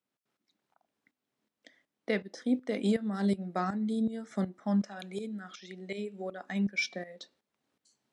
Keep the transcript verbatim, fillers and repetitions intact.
Der Betrieb der ehemaligen Bahnlinie von Pontarlier nach Gilley wurde eingestellt.